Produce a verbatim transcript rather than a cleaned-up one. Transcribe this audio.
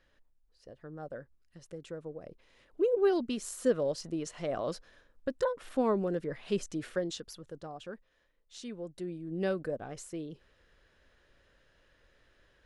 said her mother, as they drove away. "We will be civil to these Hales, but don't form one of your hasty friendships with the daughter. She will do you no good, I see."